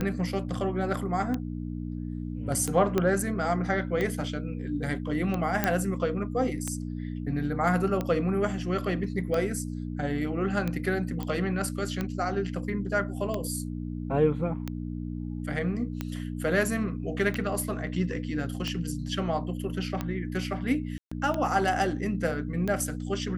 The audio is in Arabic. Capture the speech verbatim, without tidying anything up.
في مشروع التخرج اللي انا داخله معاها، بس برضو لازم اعمل حاجه كويسه عشان اللي هيقيموا معاها لازم يقيموني كويس، لان اللي معاها دول لو قيموني وحش وهي قيمتني كويس هيقولوا لها انت كده انت بتقيمي الناس كويس عشان انت تعلي التقييم بتاعك وخلاص. ايوه فاهم. فاهمني؟ فلازم وكده كده اصلا اكيد اكيد هتخش برزنتيشن مع الدكتور تشرح لي تشرح لي او على الاقل انت من نفسك تخش